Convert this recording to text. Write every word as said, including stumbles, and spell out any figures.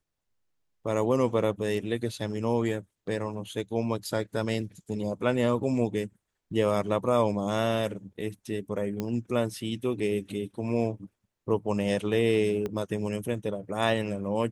para, bueno, para pedirle que sea mi novia, pero no sé cómo exactamente. Tenía planeado como que llevarla para domar, este, por ahí un plancito que, que es como proponerle matrimonio enfrente de la playa en la noche